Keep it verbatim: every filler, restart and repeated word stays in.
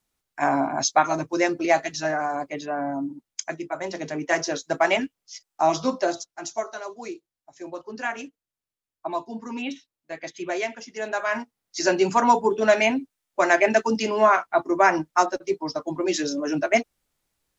es parla de poder ampliar aquests equipaments, aquests habitatges depenent. Els dubtes ens porten avui a fer un vot contrari, amb el compromís que si veiem que això tira endavant, si se'ns informa oportunament, quan haguem de continuar aprovant altres tipus de compromisos de l'Ajuntament,